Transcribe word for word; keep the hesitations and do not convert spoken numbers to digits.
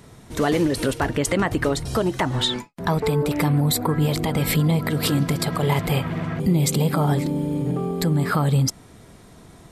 En nuestros parques temáticos, conectamos. Auténtica mousse cubierta de fino y crujiente chocolate. Nestlé Gold, tu mejor instante.